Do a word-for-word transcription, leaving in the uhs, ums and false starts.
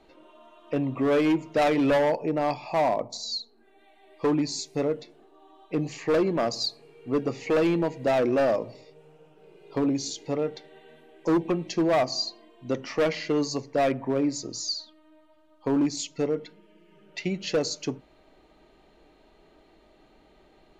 engrave thy law in our hearts. Holy Spirit, inflame us with the flame of thy love. Holy Spirit, open to us the treasures of thy graces. Holy Spirit, teach us to